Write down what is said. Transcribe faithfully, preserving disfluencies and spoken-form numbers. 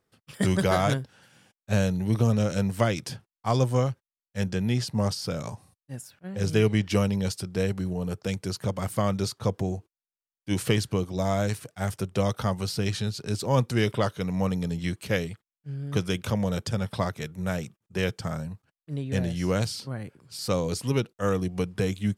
through God. And we're going to invite Oliver and Denise Marcel. That's right. As they'll be joining us today. We want to thank this couple. I found this couple through Facebook Live, After Dark Conversations. It's on three o'clock in the morning in the U K because mm-hmm. they come on at ten o'clock at night, their time, in the U S. In the U S. Right. So it's a little bit early, but they you